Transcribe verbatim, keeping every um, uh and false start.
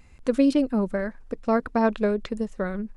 The reading over, the clerk bowed low to the throne.